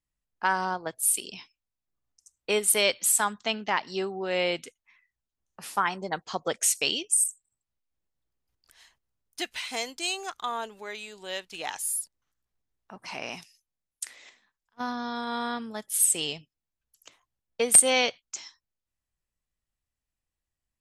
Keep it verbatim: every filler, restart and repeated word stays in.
Uh, let's see. Is it something that you would find in a public space? Depending on where you lived, yes. Okay. Um, let's see. Is it